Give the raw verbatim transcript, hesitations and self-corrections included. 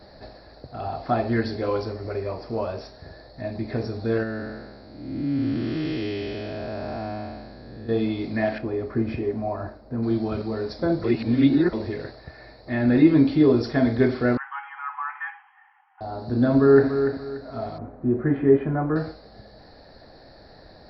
uh, five years ago as everybody else was, and because of their they naturally appreciate more than we would where it's been here. And that even keel is kind of good for everybody in our market. Uh, the number, uh, the appreciation number